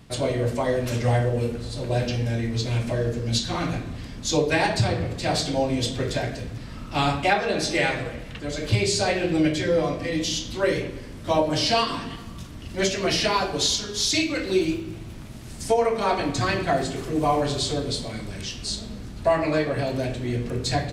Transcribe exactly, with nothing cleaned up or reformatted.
That's why you were fired, and the driver was alleging that he was not fired for misconduct. So that type of testimony is protected. Uh, evidence gathering. There's a case cited in the material on page three called Mashad. Mister Mashad was secretly photocopying time cards to prove hours of service violations. Department of Labor held that to be a protected